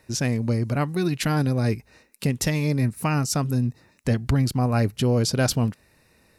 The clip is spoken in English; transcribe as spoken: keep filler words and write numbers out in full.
the same way, but I'm really trying to like contain and find something that brings my life joy. So that's what I'm